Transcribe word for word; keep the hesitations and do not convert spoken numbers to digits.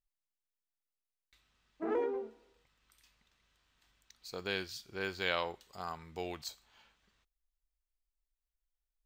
So there's there's our um, boards.